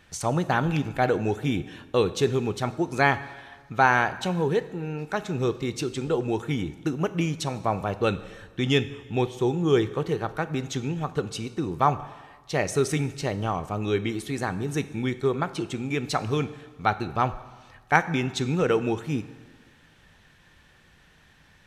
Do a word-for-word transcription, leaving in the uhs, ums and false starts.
sáu mươi tám nghìn ca đậu mùa khỉ ở trên hơn một trăm quốc gia. Và trong hầu hết các trường hợp thì triệu chứng đậu mùa khỉ tự mất đi trong vòng vài tuần. Tuy nhiên, một số người có thể gặp các biến chứng hoặc thậm chí tử vong. Trẻ sơ sinh, trẻ nhỏ và người bị suy giảm miễn dịch nguy cơ mắc triệu chứng nghiêm trọng hơn và tử vong. Các biến chứng ở đậu mùa khỉ